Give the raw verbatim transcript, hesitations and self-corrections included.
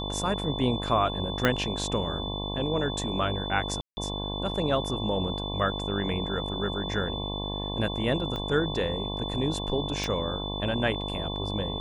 Aside from being caught in a drenching storm and one or two minor accidents, nothing else of moment marked the remainder of the river journey, and at the end of the third day, the canoes pulled to shore and a night camp was made.